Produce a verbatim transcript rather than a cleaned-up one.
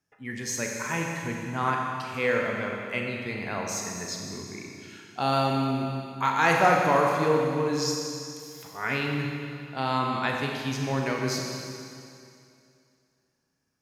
You're just like, "I could not care about anything else in this movie." Um, I I thought Garfield was fine. Um, I think he's more notice